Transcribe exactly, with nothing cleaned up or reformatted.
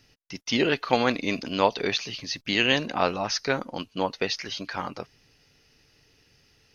Die Tiere kommen in nordöstlichen Sibirien, Alaska und nordwestlichen Kanada vor.